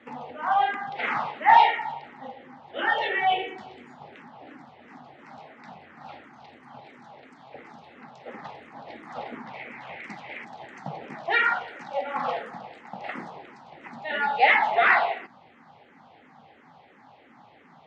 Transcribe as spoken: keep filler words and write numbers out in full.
Yeah, right.